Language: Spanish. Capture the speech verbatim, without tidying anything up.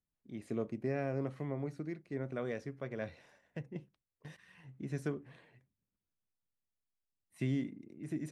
Y se lo pitea de una forma muy sutil que no te la voy a decir para que la veas. Y se, su- sí, y se, y